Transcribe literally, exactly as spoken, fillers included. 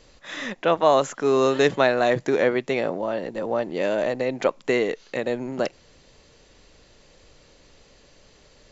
Drop out of school, live my life, do everything I want in that one year, and then drop dead, and then like